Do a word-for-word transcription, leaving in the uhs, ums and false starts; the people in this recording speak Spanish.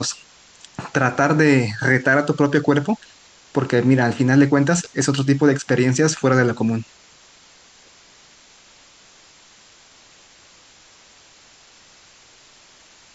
tratar de retar a tu propio cuerpo, porque mira, al final de cuentas es otro tipo de experiencias fuera de lo común.